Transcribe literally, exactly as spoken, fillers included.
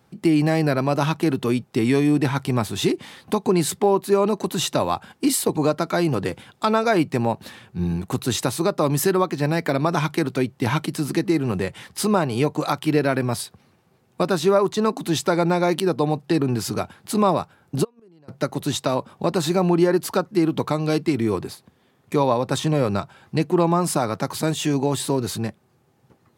ていないならまだ履けると言って余裕で履きますし、特にスポーツ用の靴下は一足が高いので穴が開いても、うん、靴下姿を見せるわけじゃないからまだ履けると言って履き続けているので、妻によく呆れられます。私はうちの靴下が長生きだと思っているんですが、妻はゾンビになった靴下を私が無理やり使っていると考えているようです。今日は私のようなネクロマンサーがたくさん集合しそうですね。